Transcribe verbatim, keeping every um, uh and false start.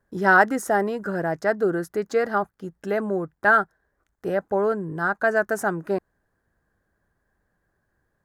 ह्या दिसांनी घराच्या दुरुस्तेचेर हांव कितले मोडटां तें पळोवन नाका जाता सामकें.